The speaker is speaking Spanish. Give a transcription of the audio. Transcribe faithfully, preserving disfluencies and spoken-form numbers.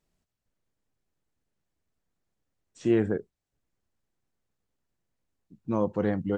Sí, es, no, por ejemplo,